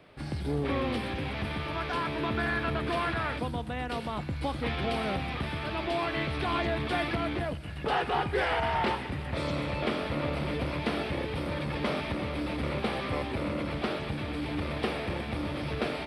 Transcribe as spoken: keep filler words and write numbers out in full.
From a man on the corner. From a man on my fucking corner. And the morning sky is made of you. Pay-per-view!